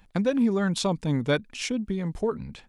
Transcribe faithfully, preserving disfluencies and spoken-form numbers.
And then he learned something that should be important.